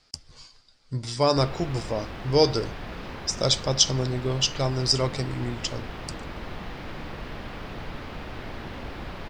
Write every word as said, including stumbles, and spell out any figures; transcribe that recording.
Bwa na kubwa, wody! Staś patrzał na niego szklanym wzrokiem i milczał.